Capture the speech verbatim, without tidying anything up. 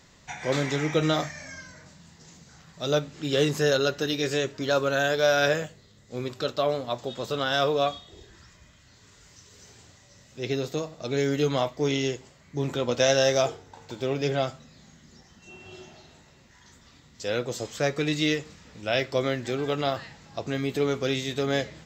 Comment जरूर करना। अलग डिजाइन से अलग तरीके से पीढ़ा बनाया गया है। उम्मीद करता हूँ आपको पसंद आया होगा। देखिए दोस्तों, अगले वीडियो में आपको ये बुनकर बताया जाएगा, तो ज़रूर देखना। चैनल को सब्सक्राइब कर लीजिए, लाइक कमेंट जरूर करना, अपने मित्रों में परिचितों में